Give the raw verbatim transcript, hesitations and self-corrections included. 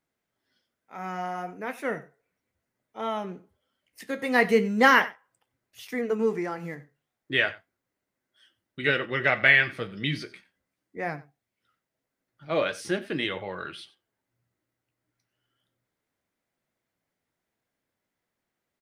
Um, not sure. Um, it's a good thing I did not stream the movie on here. Yeah. We got we got banned for the music. Yeah. Oh, a symphony of horrors.